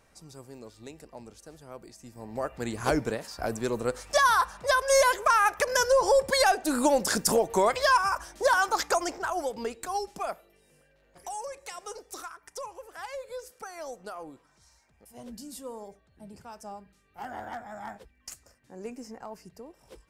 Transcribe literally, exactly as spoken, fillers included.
Soms zou vinden als Link een andere stem zou hebben, is die van Mark-Marie Huibrechts uit Wereldreis. Ja, ja, neermaak, ik heb net een roepie uit de grond getrokken hoor. Ja, ja, daar kan ik nou wat mee kopen. Oh, ik heb een tractor vrijgespeeld. Nou. Vin Diesel. En die gaat dan. En Link is een elfje, toch?